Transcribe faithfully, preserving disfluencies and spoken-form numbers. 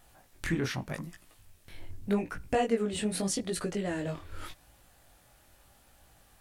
puis le champagne. Donc pas d'évolution sensible de ce côté-là alors ?